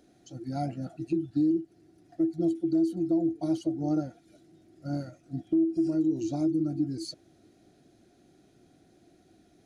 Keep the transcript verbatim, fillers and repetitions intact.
essa viagem, a pedido dele, para que nós pudéssemos dar um passo agora é, um pouco mais ousado na direção